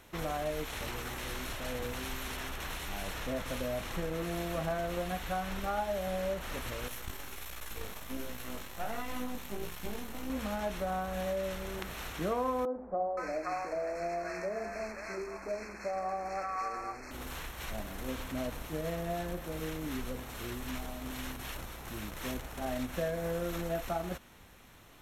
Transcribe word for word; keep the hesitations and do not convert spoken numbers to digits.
like I stepped to her in a kind I escapade. It is a fancy to be my bride. You're tall and slender and sweet and soft, and I wish not ever even see mine. You said I'm sorry if I'm a